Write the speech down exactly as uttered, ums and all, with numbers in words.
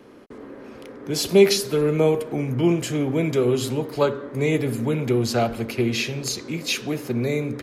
This makes the remote Ubuntu windows look like native Windows applications, each with a name